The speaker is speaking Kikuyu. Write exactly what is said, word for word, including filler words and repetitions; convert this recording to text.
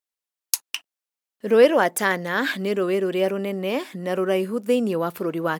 Rũũĩ rwa Tana nĩ rũũĩ rũrĩa rũnene na rũraihu thĩinĩ wa bũrũri wa